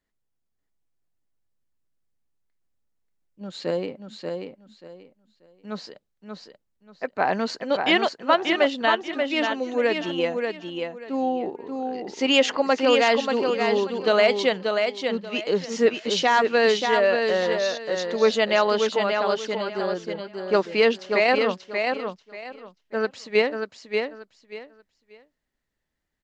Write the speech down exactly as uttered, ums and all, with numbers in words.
Não sei, não sei, não sei, não sei, não sei, não sei. Epá, não, sei, não, Epá, eu não, não, vamos eu imaginar, vamos imaginar, tu vivias uma moradia, tu, tu serias como aquele gajo do, do, do, do The Legend, The Legend, do, do, se fechavas, fechavas as, as tuas janelas com aquela cena, de, cena de, que ele fez de ferro, de ferro, estás a perceber? Estás a perceber? Estás a perceber?